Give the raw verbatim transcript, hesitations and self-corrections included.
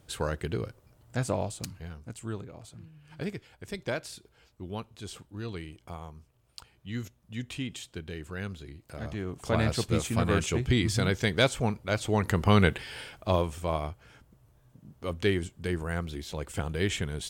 swear I could do it. That's awesome. Yeah, that's really awesome. I think I think that's the one. Just really, um, you've you teach the Dave Ramsey. Uh, I do class, financial peace. Financial University. Peace, mm-hmm. and I think that's one. That's one component of uh, of Dave Dave Ramsey's like foundation is